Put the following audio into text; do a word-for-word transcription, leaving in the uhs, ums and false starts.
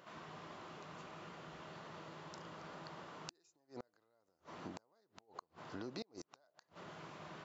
песня винограда давай богом любимый так